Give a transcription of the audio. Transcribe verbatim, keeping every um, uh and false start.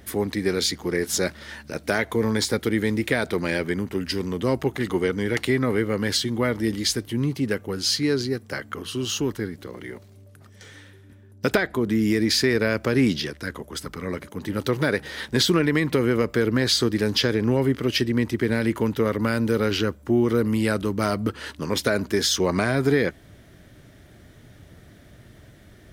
Fonti della sicurezza. L'attacco non è stato rivendicato, ma è avvenuto il giorno dopo che il governo iracheno aveva messo in guardia gli Stati Uniti da qualsiasi attacco sul suo territorio. L'attacco di ieri sera a Parigi, attacco questa parola che continua a tornare, nessun elemento aveva permesso di lanciare nuovi procedimenti penali contro Ahmad Rajapour Miadobab, nonostante sua madre